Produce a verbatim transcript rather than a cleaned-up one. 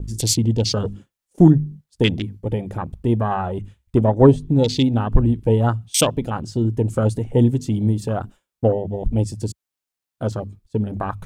Manchester City, der sad fuldstændig på den kamp. Det var, det var rystende at se Napoli være så begrænset den første halve time især, hvor, hvor Manchester City altså simpelthen bare